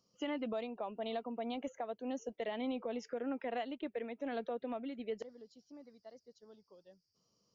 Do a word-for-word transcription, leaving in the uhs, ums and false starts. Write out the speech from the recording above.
The Boring Company, la compagnia che scava tunnel sotterranei nei quali scorrono carrelli che permettono alla tua automobile di viaggiare velocissima ed evitare spiacevoli code.